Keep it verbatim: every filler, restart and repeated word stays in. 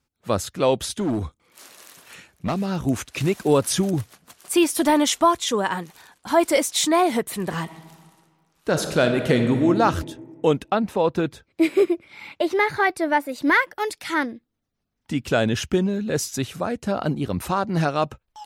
Was glaubst du? Mama ruft Knickohr zu. Ziehst du deine Sportschuhe an? Heute ist Schnellhüpfen dran. Das kleine Känguru lacht und antwortet: Ich mache heute, was ich mag und kann. Die kleine Spinne lässt sich weiter an ihrem Faden herab